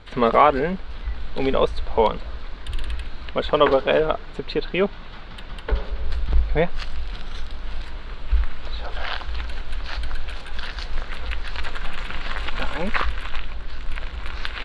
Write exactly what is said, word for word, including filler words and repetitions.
Jetzt mal radeln, um ihn auszupowern. Mal schauen, ob er Räder akzeptiert, Rio. Komm her. Schau mal. Da Angst.